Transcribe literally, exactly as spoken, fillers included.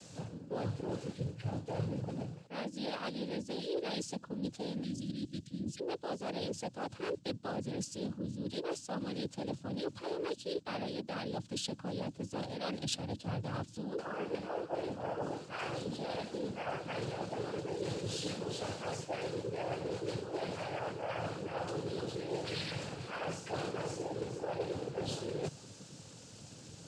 هذه الظاهرة السكونية المزيدة سوى رئيستات حل بازرسی حضوری و سامانه تلفنی پیامکی برای دریافت شکایات زائران اشاره کرده افزود.